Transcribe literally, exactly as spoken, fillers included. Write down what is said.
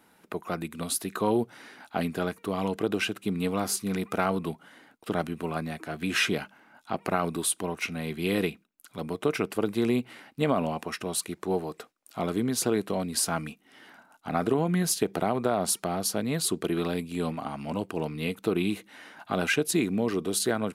Poklady gnostikov a intelektuálov predovšetkým nevlastnili pravdu, ktorá by bola nejaká vyššia, a pravdu spoločnej viery, lebo to, čo tvrdili, nemalo apoštolský pôvod, ale vymysleli to oni sami. A na druhom mieste pravda a spása nie sú privilégiom a monopolom niektorých, ale všetci ich môžu dosiahnuť